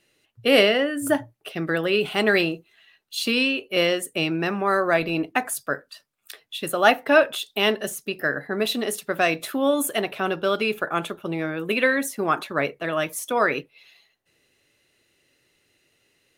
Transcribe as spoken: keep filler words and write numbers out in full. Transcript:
is Kimberly Henry. She is a memoir writing expert. She's a life coach and a speaker. Her mission is to provide tools and accountability for entrepreneurial leaders who want to write their life story.